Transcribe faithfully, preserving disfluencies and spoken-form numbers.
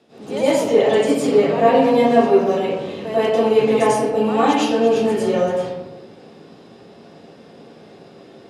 В детстве родители брали меня на выборы, поэтому я прекрасно понимаю, что нужно делать.